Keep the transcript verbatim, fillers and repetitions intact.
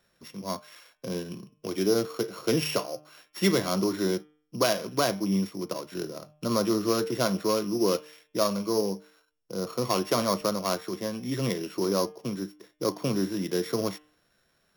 情况，嗯，我觉得很很少，基本上都是外外部因素导致的。那么就是说，就像你说，如果要能够呃很好的降尿酸的话，首先医生也是说要控制要控制自己的生活